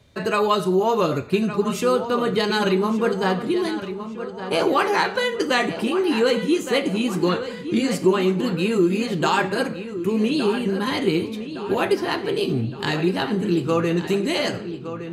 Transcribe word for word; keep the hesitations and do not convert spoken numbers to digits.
was over. King Purushottam Jana remembered the agreement. Hey, what happened to that king? He said he is going, he is going to give his daughter to me in marriage. What is happening? We haven't really got anything there.